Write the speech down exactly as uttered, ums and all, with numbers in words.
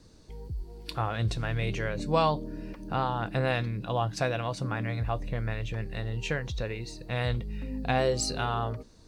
uh, into my major as well. Uh, and then alongside that, I'm also minoring in healthcare management and insurance studies. And as um,